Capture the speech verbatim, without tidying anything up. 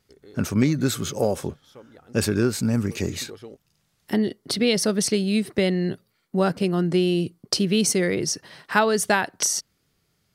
And for me, this was awful, as it is in every case. And Tobias, obviously, you've been working on the T V series. How has that